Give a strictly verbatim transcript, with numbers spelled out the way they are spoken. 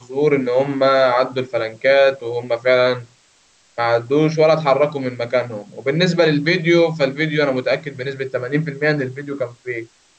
الظهور إن هم عدوا الفلنكات، وهم فعلا ما عدوش ولا اتحركوا من مكانهم. وبالنسبة للفيديو، فالفيديو أنا متأكد بنسبة ثمانين في المئة إن الفيديو كان فيك.